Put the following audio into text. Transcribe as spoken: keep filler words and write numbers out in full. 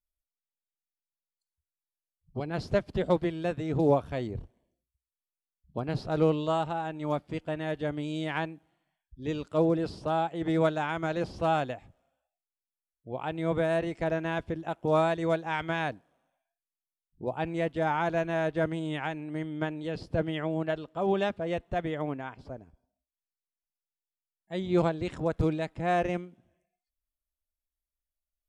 ونستفتح بالذي هو خير، ونسأل الله أن يوفقنا جميعا للقول الصائب والعمل الصالح، وأن يبارك لنا في الأقوال والأعمال، وأن يجعلنا جميعا ممن يستمعون القول فيتبعون أحسنه. أيها الإخوة الأكارم،